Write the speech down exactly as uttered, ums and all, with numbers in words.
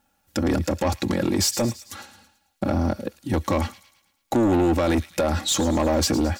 tapahtumien listan, ää, joka kuuluu välittää suomalaisille